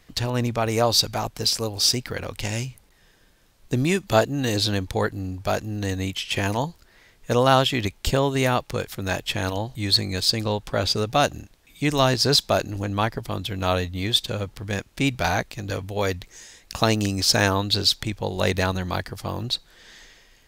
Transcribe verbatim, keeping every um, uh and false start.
tell anybody else about this little secret, okay? The mute button is an important button in each channel. It allows you to kill the output from that channel using a single press of the button. Utilize this button when microphones are not in use to prevent feedback and to avoid clanging sounds as people lay down their microphones.